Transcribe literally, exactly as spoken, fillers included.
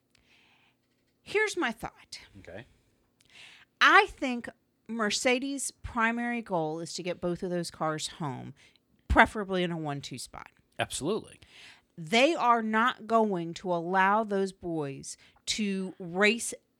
Here's my thought. Okay. I think Mercedes' primary goal is to get both of those cars home, preferably in a one two spot. Absolutely. They are not going to allow those boys to race